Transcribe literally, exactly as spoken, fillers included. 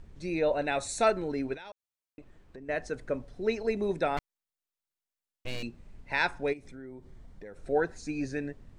deal, and now suddenly, without the Nets have completely moved on halfway through their fourth season